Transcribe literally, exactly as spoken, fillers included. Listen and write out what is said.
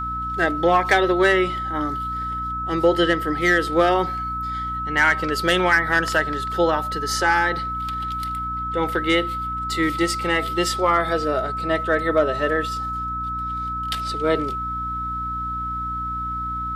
that block out of the way, um, unbolted him from here as well, and now I can, this main wiring harness I can just pull off to the side. Don't forget to disconnect. This wire has a, a connect right here by the headers, so go ahead and